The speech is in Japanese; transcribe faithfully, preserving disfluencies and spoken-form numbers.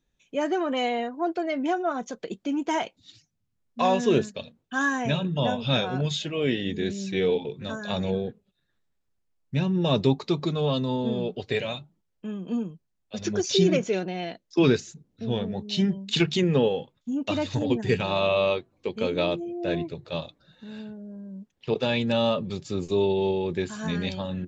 いや、でもね、ほんとね、ミャンマーはちょっと行ってみたい。ああ、そうでうん。すか。ミャはい。なンマー、はい、んか、面白いうですん、よ。な、あはい。の、ミャンマー独特のあの、うん、お寺、うん、うん。あの、もう、金、美しいですよね。そうです。うそう、もう、キンん。キラキンの、キンキあの、おラキンなんだ。寺とえかがあったりえとか、うん。巨大な仏像ですね。涅槃はい。